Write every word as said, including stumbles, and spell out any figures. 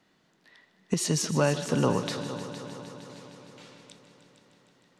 This is the word of the Lord.